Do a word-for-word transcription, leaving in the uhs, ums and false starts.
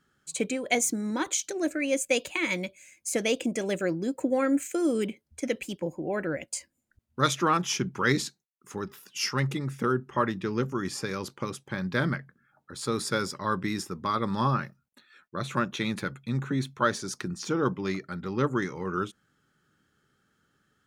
to do as much delivery as they can so they can deliver lukewarm food to the people who order it. Restaurants should brace for th- shrinking third-party delivery sales post-pandemic, or so says R B's The Bottom Line. Restaurant chains have increased prices considerably on delivery orders.